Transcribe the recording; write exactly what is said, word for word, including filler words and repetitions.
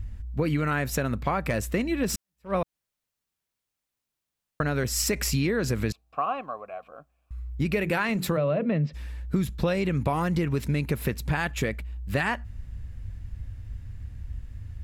what you and I have said on the podcast, they need to throw for another six years of his prime or whatever. You get a guy in Terrell Edmonds who's played and bonded with Minkah Fitzpatrick. That